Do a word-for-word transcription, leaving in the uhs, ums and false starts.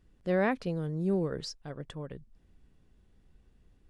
They're acting on yours, I retorted.